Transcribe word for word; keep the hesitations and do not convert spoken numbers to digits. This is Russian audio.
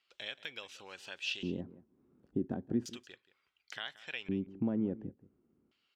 Это голосовое сообщение. Итак, приступим. Как хранить монеты?